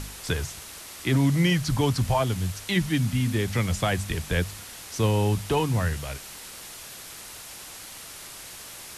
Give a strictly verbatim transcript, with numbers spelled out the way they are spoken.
says. It would need to go to Parliament if indeed they're trying to sidestep that. So don't worry about it.